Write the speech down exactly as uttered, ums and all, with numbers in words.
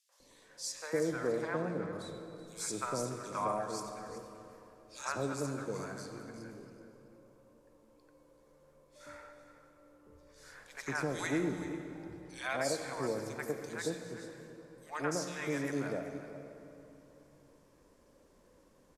Save their families, your sons and daughters, husbands and wives. Because we, addicts who are addicted, we're not seeing any of that.